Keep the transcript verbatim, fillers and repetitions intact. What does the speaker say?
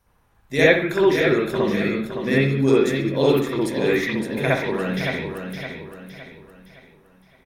The agricultural economy mainly works with olive cultivation and cattle ranching.